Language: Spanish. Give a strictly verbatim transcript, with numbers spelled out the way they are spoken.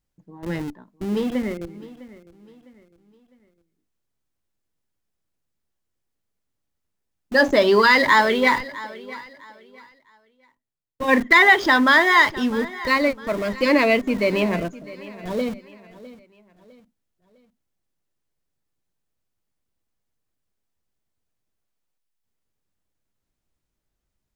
en su momento. Miles de miles de miles de miles de no sé, igual habría, habría, habría, habría cortar la llamada y buscar la información a ver si tenías razón. ¿Vale?